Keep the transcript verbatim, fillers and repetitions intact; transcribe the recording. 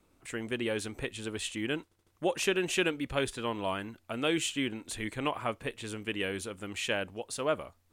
capturing videos and pictures of a student. What should and shouldn't be posted online, and those students who cannot have pictures and videos of them shared whatsoever.